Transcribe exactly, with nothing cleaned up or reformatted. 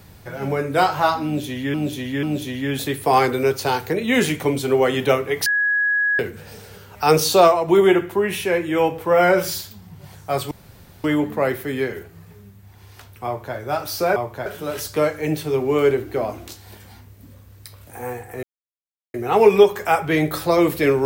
And when that happens, you use, you use, you usually find an attack, and it usually comes in a way you don't expect to. And so we would appreciate your prayers as we will pray for you. Okay, that said, okay, let's go into the Word of God. Uh, I want to look at being clothed in